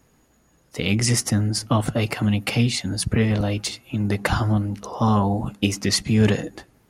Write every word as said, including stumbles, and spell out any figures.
The existence of a communications privilege in the common law is disputed.